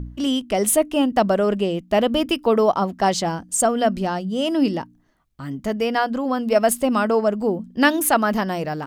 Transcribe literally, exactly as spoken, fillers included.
ಇಲ್ಲಿ ಕೆಲ್ಸಕ್ಕೆ ಅಂತ ಬರೋರ್ಗೆ ತರಬೇತಿ ಕೊಡೋ ಅವ್ಕಾಶ, ಸೌಲಭ್ಯ ಏನೂ ಇಲ್ಲ. ಅಂಥದ್ದೇನಾದ್ರೂ ಒಂದ್ ವ್ಯವಸ್ಥೆ ಮಾಡೋವರ್ಗೂ ನಂಗ್ ಸಮಾಧಾನ ಇರಲ್ಲ.